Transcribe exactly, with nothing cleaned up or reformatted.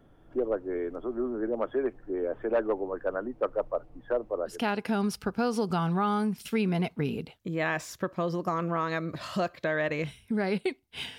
tierra que nosotros lo que queríamos hacer es que hacer algo como el canalito acá, partizar para que... Catacombs, Proposal Gone Wrong, three-minute read. Yes, Proposal Gone Wrong. I'm hooked already. Right?